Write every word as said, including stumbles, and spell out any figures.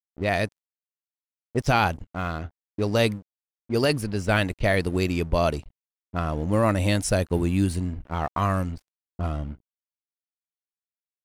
Yeah, it, it's odd. Uh, your leg, your legs are designed to carry the weight of your body. Uh, when we're on a hand cycle, we're using our arms um,